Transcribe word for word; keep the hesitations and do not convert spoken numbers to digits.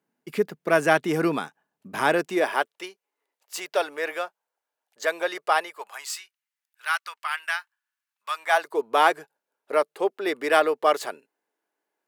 लिखित प्रजातिहरूमा भारतीय हात्ती, चितल मृग, जङ्गली पानीको भैँसी, रातो पान्डा, बङ्गालको बाघ र थोप्ले बिरालो पर्छन्।